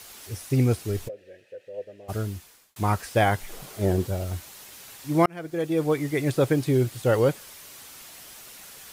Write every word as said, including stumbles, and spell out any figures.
is seamlessly plugs in. Got all the modern mock stack, and uh, you want to have a good idea of what you're getting yourself into to start with.